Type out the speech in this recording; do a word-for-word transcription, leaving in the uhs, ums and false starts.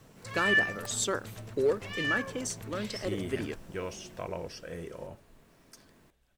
skydive or surf, or in my case, learn to edit video. Jos talous ei ole